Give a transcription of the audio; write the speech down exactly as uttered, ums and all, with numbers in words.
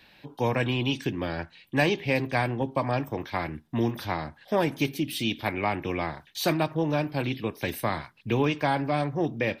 กรณีนี้ขึ้นมาในแผนการงบประมาณของท่านมูลค่าหนึ่งร้อยเจ็ดสิบสี่พันล้านดอลลาร์สำหรับโรงงานผลิตรถไฟฟ้าโดยการวางรูปแบบ